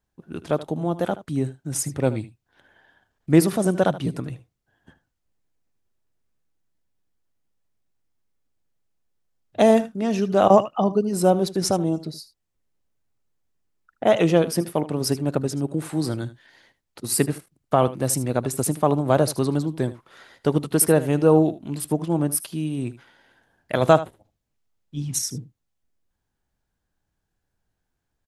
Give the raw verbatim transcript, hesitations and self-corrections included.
Eu trato como uma terapia, assim, pra mim. Mesmo fazendo terapia também. É, me ajuda a a organizar meus pensamentos. É, eu já sempre falo pra você que minha cabeça é meio confusa, né? Eu sempre falo, assim, minha cabeça tá sempre falando várias coisas ao mesmo tempo. Então, quando eu tô escrevendo, é o- um dos poucos momentos que ela tá. Isso.